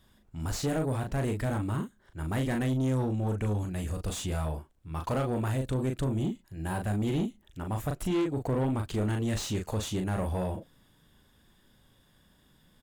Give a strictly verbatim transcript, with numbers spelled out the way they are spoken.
Maciaragwo hatarĩ ngarama na maiganainie ũmũndũ na ihoto ciao. Makoragwo mahetwo gĩtũmi na thamiri na mabatie gũkorwo makĩonania ciĩko ciĩna roho.